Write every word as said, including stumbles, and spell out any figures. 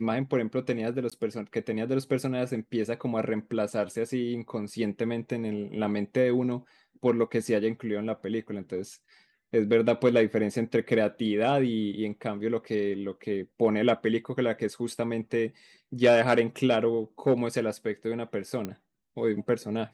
imagen, por ejemplo, tenías de los person que tenías de los personajes empieza como a reemplazarse así inconscientemente en, el, en la mente de uno por lo que se haya incluido en la película. Entonces, es verdad pues la diferencia entre creatividad y, y en cambio lo que, lo que pone la película, que es justamente ya dejar en claro cómo es el aspecto de una persona o de un personaje.